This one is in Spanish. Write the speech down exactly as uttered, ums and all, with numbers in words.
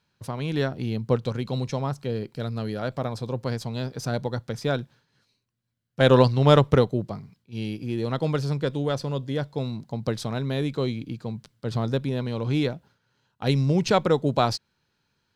familia, y en Puerto Rico mucho más, que, que las Navidades para nosotros pues son esa época especial. Pero los números preocupan. Y, y de una conversación que tuve hace unos días con, con personal médico y, y con personal de epidemiología, hay mucha preocupación